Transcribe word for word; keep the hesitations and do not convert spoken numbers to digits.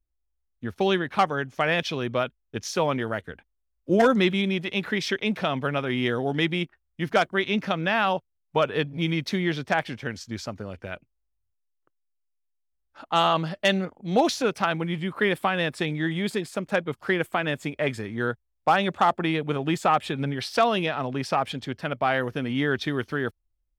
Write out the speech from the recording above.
You're fully recovered financially, but it's still on your record. Or maybe you need to increase your income for another year, or maybe you've got great income now, but it, you need two years of tax returns to do something like that. Um, and most of the time when you do creative financing, you're using some type of creative financing exit. You're buying a property with a lease option, and then you're selling it on a lease option to a tenant buyer within a year or two or three or